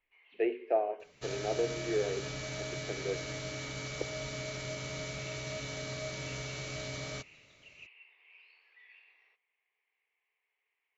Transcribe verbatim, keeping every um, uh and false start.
Space dock and another meteorite has descended.